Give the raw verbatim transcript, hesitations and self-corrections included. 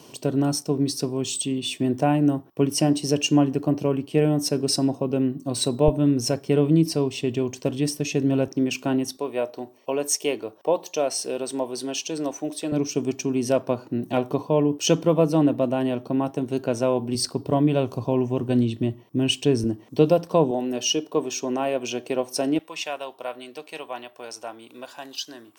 czternastą w miejscowości Świętajno policjanci zatrzymali do kontroli kierującego samochodem osobowym. Za kierownicą siedział czterdziestosiedmioletni mieszkaniec powiatu oleckiego. Podczas rozmowy z mężczyzną funkcjonariusze wyczuli zapach alkoholu. Przeprowadzone badanie alkomatem wykazało blisko promil alkoholu w organizmie mężczyzny. Dodatkowo szybko wyszło na jaw, że kierowca nie posiadał uprawnień do kierowania pojazdami mechanicznymi.